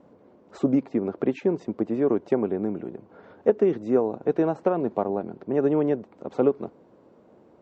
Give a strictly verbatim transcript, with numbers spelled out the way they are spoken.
субъективных причин симпатизируют тем или иным людям. Это их дело, это иностранный парламент. Мне до него нет абсолютно